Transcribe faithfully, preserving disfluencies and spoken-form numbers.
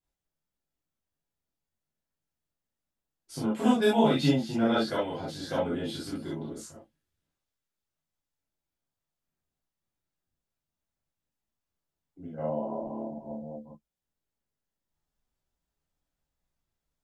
そのプロでもいちにちななじかんもはちじかんも練習するということですか？いやー